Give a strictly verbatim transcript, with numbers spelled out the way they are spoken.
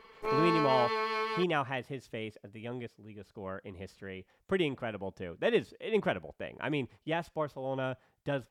Luini Mall, he now has his face as the youngest Liga scorer in history. Pretty incredible, too. That is an incredible thing. I mean, yes, Barcelona does